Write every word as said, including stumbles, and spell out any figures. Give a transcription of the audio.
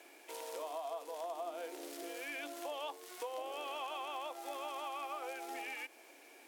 Allein ist doch